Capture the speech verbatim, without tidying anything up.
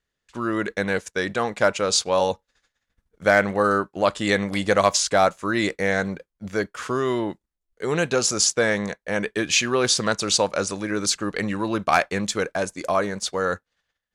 screwed. And if they don't catch us, well, then we're lucky and we get off scot-free. And the crew, Una does this thing, and it, she really cements herself as the leader of this group, and you really buy into it as the audience, where